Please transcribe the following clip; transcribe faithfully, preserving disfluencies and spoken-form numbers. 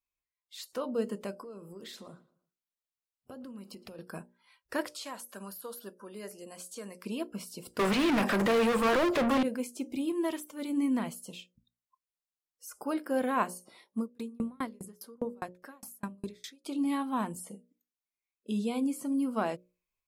Что бы это такое вышло? Подумайте только, как часто мы сослепу лезли на стены крепости в то время, когда ее ворота были гостеприимно растворены настежь. Сколько раз мы принимали за суровый отказ самые решительные авансы. И я не сомневаюсь,